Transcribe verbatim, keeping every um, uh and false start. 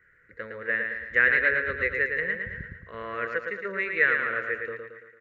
जाने का हम लोग देख लेते हैं और सब चीज़ तो हो ही गया हमारा फिर तो।